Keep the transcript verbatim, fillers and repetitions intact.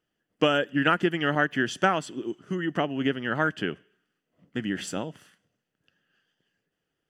but you're not giving your heart to your spouse, who are you probably giving your heart to? Maybe yourself?